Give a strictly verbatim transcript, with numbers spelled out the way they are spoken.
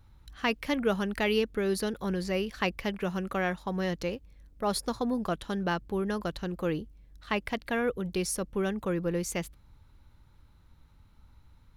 সাক্ষাৎ গ্ৰহণকাৰীয়ে প্ৰয়োজন অনুযায়ী সাক্ষাৎ গ্ৰহণ কৰাৰ সময়তে প্ৰশ্নসমূহ গঠন বা পূৰ্ণ গঠন কৰি সাক্ষাৎকাৰৰ উদ্দেশ্য পূৰণ কৰিবলৈ চেষ্টা